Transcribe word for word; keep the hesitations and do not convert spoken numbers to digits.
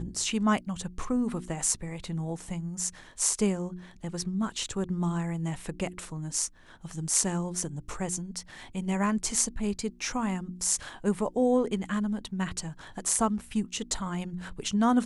She might not approve of their spirit in all things, still there was much to admire in their forgetfulness of themselves and the present, in their anticipated triumphs over all inanimate matter at some future time which none of